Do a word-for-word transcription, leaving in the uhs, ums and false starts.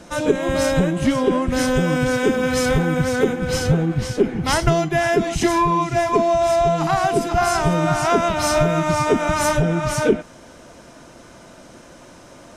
جونه منو دل شوره و حسرت